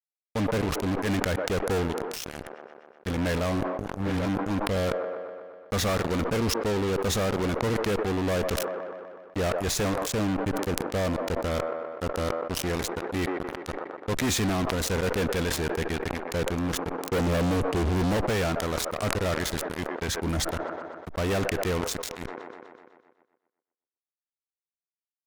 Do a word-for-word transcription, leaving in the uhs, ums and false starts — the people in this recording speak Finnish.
on perustunut ennen kaikkea koulutukseen. Eli meillä on, meillä on, on tasa-arvoinen peruskoulu ja tasa-arvoinen korkeakoululaitos, ja, ja se, on, se on pitkälti taannut tätä, tätä sosiaalista liikkuvuutta. Toki siinä on tällaisia rakenteellisia tekijöitä, täytyy muistaa, että Suomea muuttuu hyvin nopeaan tällaista agraarisesta yhteiskunnasta jopa jälkiteolliseksi